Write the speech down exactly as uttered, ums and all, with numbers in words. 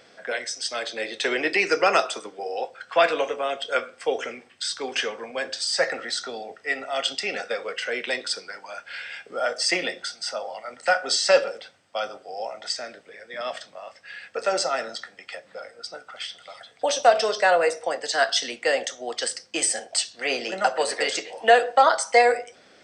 going since nineteen eighty-two, and indeed the run-up to the war, quite a lot of our uh, Falkland school children went to secondary school in Argentina. There were trade links and there were uh, sea links and so on, and that was severed by the war, understandably, in the aftermath. But those islands can be kept going, there's no question about it. What about George Galloway's point that actually going to war just isn't really a possibility? No, but there...